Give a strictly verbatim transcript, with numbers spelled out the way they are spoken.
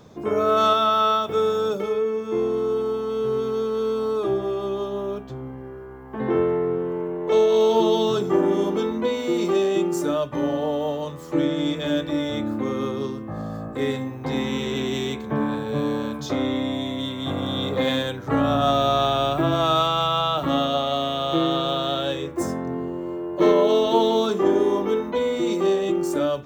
brotherhood. All human beings are born free and equal in dignity and rights. All human beings are